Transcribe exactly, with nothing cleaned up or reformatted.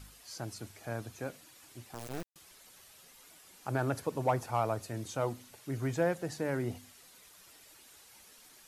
sense of curvature. And then let's put the white highlight in. So we've reserved this area